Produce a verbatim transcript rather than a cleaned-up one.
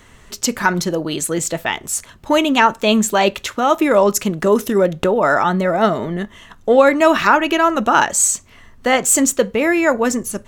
to come to the Weasleys' defense, pointing out things like twelve-year-olds can go through a door on their own or know how to get on the bus. That since the barrier wasn't su-